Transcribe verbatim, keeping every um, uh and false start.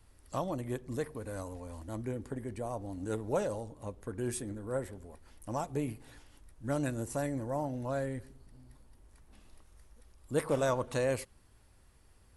I want to get liquid out of the well, and I'm doing a pretty good job on the well of producing the reservoir. I might be running the thing the wrong way. Liquid level test.